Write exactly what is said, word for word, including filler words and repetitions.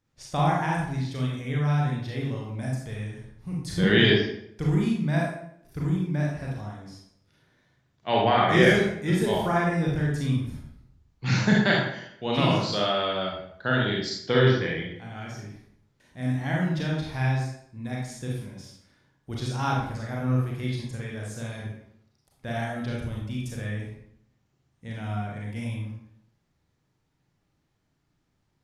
Star athletes join A-Rod and J-Lo Mets bid. There he is. Three Met, three Met headlines. Oh, wow. Is yeah. It, is it Friday the thirteenth? Well, no. It's, uh, currently it's Thursday. I see. And Aaron Judge has neck stiffness, which is odd because I got a notification today that said that Aaron Judge went deep today in a, in a game.